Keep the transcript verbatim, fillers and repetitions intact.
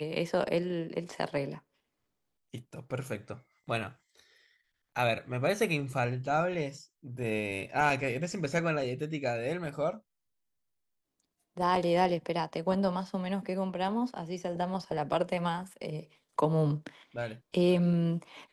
que eso él, él se arregla. Listo, perfecto. Bueno, a ver, me parece que infaltables de... Ah, ¿querés empezar con la dietética de él mejor? Dale, dale, espera, te cuento más o menos qué compramos, así saltamos a la parte más eh, común. Dale. Em,